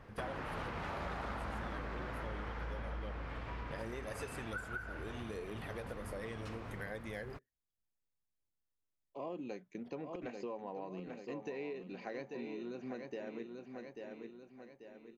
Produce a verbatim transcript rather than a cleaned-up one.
انت عارف يعني ايه الاساسي اللي اصرفه وايه ال- إيه الحاجات الرفاهيه اللي ممكن عادي يعني. اقول لك انت ممكن نحسبها مع بعضينا. انت ايه الحاجات اللي لازم تعمل، لازم تعمل، لازم تعمل